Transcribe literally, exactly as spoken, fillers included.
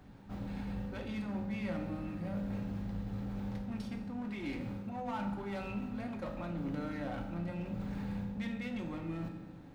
แล้วอีโนบี้อ่ะมึงแค่มึงคิดดูดิเมื่อวานกูยังเล่นกับมันอยู่เลยอ่ะมันยังดิ้นดิ้นอยู่บนมือ